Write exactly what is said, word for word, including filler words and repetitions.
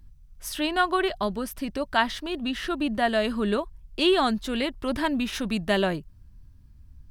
শ্রীনগরে অবস্থিত কাশ্মীর বিশ্ববিদ্যালয় হল এই অঞ্চলের প্রধান বিশ্ববিদ্যালয়।